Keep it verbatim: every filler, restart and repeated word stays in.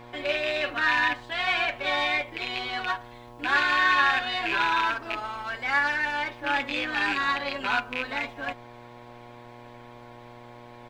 Ліва шепетлива, на ринок гулять ходила, на ринок гулять ходила.